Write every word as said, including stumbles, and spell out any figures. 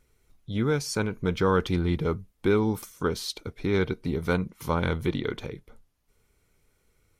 U S Senate Majority Leader Bill Frist appeared at the event via videotape.